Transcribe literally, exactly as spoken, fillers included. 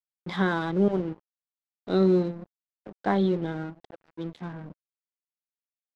ทานู่น เออ ก็ไกลอยู่นะ จากรามอินทรา